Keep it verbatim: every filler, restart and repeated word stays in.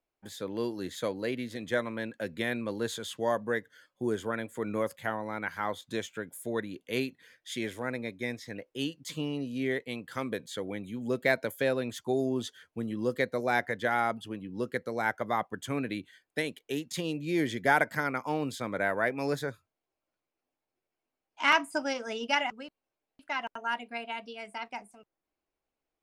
Absolutely. So, ladies and gentlemen, again, Melissa Swarbrick, who is running for North Carolina House District forty-eight. She is running against an eighteen-year incumbent. So, when you look at the failing schools, when you look at the lack of jobs, when you look at the lack of opportunity, think eighteen years, you got to kind of own some of that, right, Melissa? Absolutely. You got to, we've got a lot of great ideas. I've got some